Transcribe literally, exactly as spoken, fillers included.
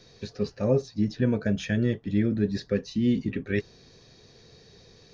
Человечество стало свидетелем окончания периода деспотии и репрессий.